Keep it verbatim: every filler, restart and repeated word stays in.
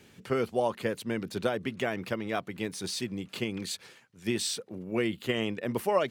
Perth Wildcats member today. Big game coming up against the Sydney Kings this weekend. And before I